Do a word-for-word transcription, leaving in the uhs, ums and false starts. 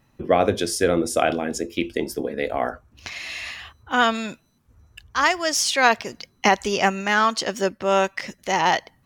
We'd rather just sit on the sidelines and keep things the way they are. Um, I was struck at the amount of the book that